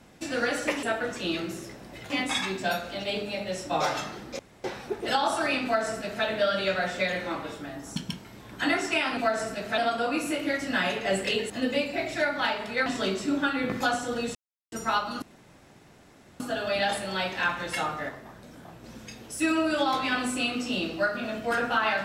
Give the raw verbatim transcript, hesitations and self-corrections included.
To the risk of separate teams, chances we took in making it this far. It also reinforces the credibility of our shared accomplishments. Understand, of course, is the credit. Although we sit here tonight as eight, in the big picture of life, we are actually two hundred plus solutions to problems that await us in life after soccer. Soon we will all be on the same team, working to fortify our